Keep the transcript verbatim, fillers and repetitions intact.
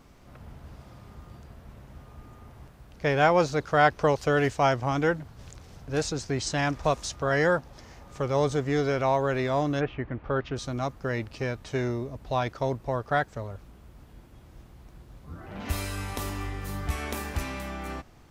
Okay, that was the Crack Pro thirty-five hundred. This is the Sandpup sprayer. For those of you that already own this, you can purchase an upgrade kit to apply Code Pour crack filler.